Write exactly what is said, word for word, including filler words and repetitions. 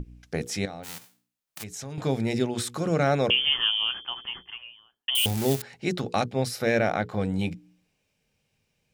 Špeciálne. Keď slnko v nedeľu skoro ráno je tu atmosféra ako nikdy.